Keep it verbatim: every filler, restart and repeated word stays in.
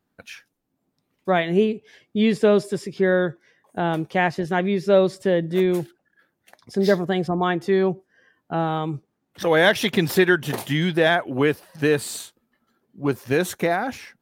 Right, and he used those to secure um, caches, and I've used those to do some different things on mine too. Um, so I actually considered to do that with this with this cache.